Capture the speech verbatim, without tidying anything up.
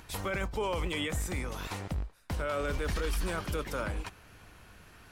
переповнює сила. Але депресняк тотальний.